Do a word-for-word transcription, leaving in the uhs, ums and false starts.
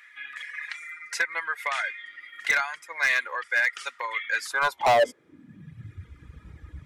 Tip number five. Get onto land or back in the boat as soon as possible.